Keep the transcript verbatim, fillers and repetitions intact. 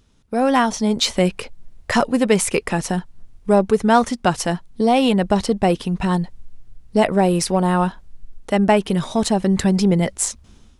Roll out an inch thick, cut with a biscuit cutter, rub with melted butter, lay in a buttered baking pan. Let raise one hour, then bake in a hot oven twenty minutes.